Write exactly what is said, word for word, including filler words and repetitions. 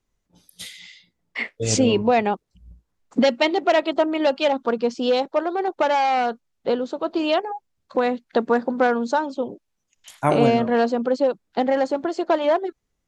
Sí, Pero bueno, depende para qué también lo quieras, porque si es por lo menos para el uso cotidiano, pues te puedes comprar un Samsung. ah, Eh, en bueno, relación precio, en relación precio-calidad,